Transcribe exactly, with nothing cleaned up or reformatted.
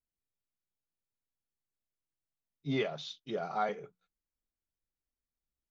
Yes, yeah, I